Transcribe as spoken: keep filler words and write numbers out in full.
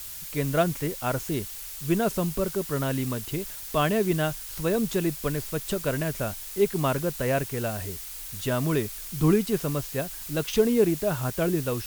केंद्रांचे आरसे विना संपर्क प्रणालीमध्ये पाण्याविना स्वयंचलितपणे स्वच्छ करण्याचा एक मार्ग तयार केला आहे, ज्यामुळे धुळीची समस्या लक्षणीयरीत्या हाताळली जाऊ